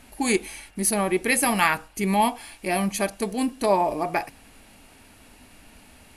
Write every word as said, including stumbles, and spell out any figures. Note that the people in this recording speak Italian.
cui mi sono ripresa un attimo e a un certo punto, vabbè,